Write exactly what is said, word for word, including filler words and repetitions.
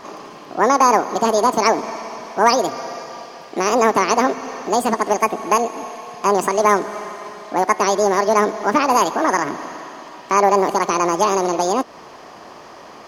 وما بالوا بتهديدات فرعون ووعيده، مع أنه توعدهم ليس فقط بالقتل بل أن يصلبهم ويقطع أيديهم وأرجلهم، وفعل ذلك وما ضرهم. قالوا لن نؤثرك على ما جاءنا من البينات